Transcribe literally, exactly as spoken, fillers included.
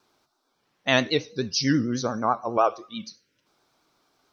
And if the Jews are not allowed to eat